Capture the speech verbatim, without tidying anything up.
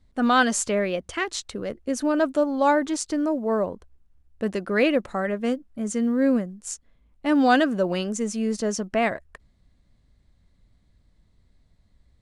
The monastery attached to it is one of the largest in the world, but the greater part of it is in ruins, and one of the wings is used as a barrack.